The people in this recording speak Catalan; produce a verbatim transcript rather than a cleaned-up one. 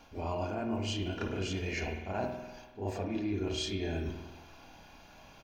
A la gran alzina que presideix el prat, la família Garcia en.